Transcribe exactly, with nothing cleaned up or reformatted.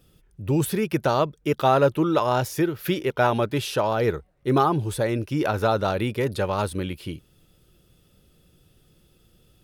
دوسری کتاب اِقالَۃُ العاثر فی اِقامۃِ الشَّعائِر امام حسین کی عزاداری کے جواز میں لکھی۔